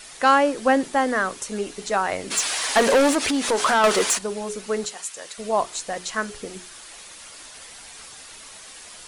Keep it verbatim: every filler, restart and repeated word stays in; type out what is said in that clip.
Guy went then out to meet the giant, and all the people crowded to the walls of Winchester to watch their champion.